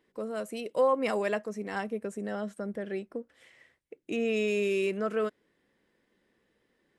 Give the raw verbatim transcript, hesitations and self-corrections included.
cosas así. O mi abuela cocinaba, que cocina bastante rico. Y nos reuníamos